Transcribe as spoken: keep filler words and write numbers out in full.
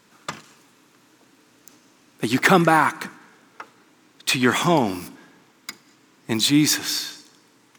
That you come back to your home in Jesus.